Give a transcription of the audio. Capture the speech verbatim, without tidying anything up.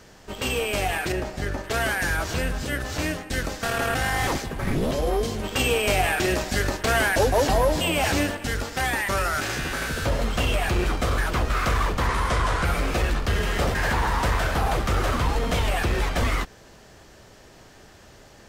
Yeah, Mister Krabs. Mister Mister Krabs. Oh yeah, Mister Krabs. Oh, oh yeah, Mister Krabs. Oh yeah.